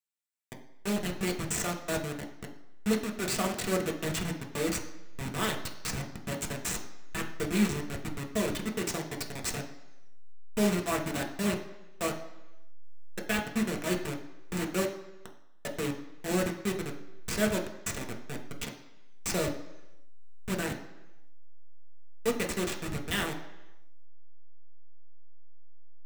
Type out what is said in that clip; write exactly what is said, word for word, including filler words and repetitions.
Indicating somebody looking for some sort of attention in the face, you might say that's, that's not the reason that people approach. You think something's going to say, totally argue that point, but the fact that people like it is a note that they already given it several things they would think. So, when I look at social media now,